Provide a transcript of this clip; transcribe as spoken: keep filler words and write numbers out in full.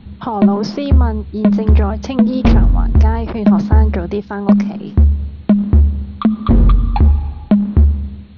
何老師問，現正在青衣長環街勸學生早啲返屋企。